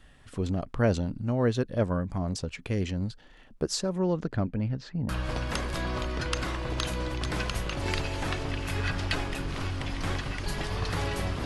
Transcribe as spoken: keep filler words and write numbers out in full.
was not present, nor is it ever upon such occasions, but several of the company had seen it.